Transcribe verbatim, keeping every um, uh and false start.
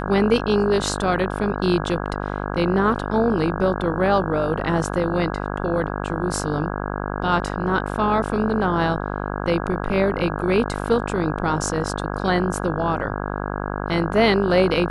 When the English started from Egypt, they not only built a railroad as they went toward Jerusalem, but not far from the Nile, they prepared a great filtering process to cleanse the water, and then laid a